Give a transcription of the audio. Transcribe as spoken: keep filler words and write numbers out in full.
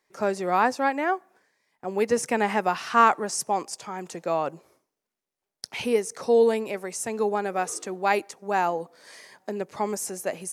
Close your eyes right now, and we're just going to have a heart response time to God. He is calling every single one of us to wait well in the promises that He's